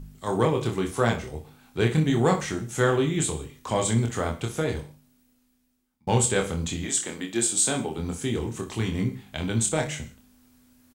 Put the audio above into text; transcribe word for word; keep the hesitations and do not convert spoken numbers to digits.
are relatively fragile, they can be ruptured fairly easily, causing the trap to fail. Most F and Ts can be disassembled in the field for cleaning and inspection.